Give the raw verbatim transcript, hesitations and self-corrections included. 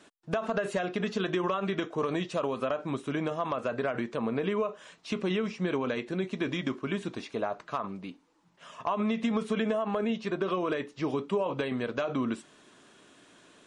دا په داسې حال کې ده چې له دې وړاندې د کورنۍ چارو وزارت مسؤلینو هم ازادي راډیو ته منلې وه چې په یو شمېر ولایتونو کې د دوی د پولیسو تشکیلات کم دي. امنیتي مسؤلین هم مني چې د دغه ولایت جغتو او دایمیرداد ولس